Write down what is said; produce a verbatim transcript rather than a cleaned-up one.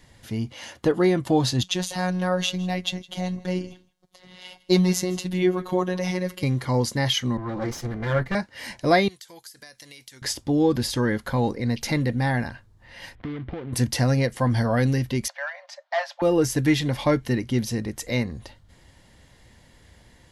that reinforces just how nourishing nature can be. In this interview recorded ahead of King Cole's national release in America, Elaine talks about the need to explore the story of Cole in a tender manner, the importance of telling it from her own lived experience, as well as the vision of hope that it gives at its end.